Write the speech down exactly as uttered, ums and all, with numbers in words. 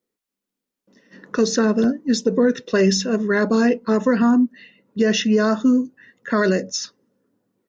Kosova is the birthplace of Rabbi Avraham Yeshayahu Karelitz.